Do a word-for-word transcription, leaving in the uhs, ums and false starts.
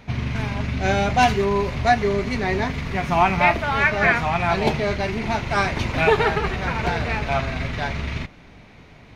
เออบ้านอยู่บ้านอยู่ที่ไหนนะแก่ซ้อนครับแก่ซ้อนครับอันนี้เจอกันที่ภาคใต้ครับอาจารย์